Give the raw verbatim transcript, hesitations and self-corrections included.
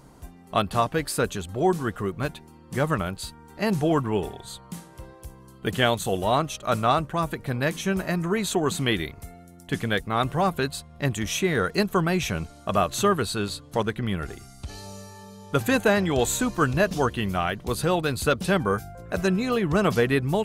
on topics such as board recruitment, governance, and board rules. The Council launched a Nonprofit Connection and Resource Meeting to connect nonprofits and to share information about services for the community. The fifth annual Super Networking Night was held in September at the newly renovated multi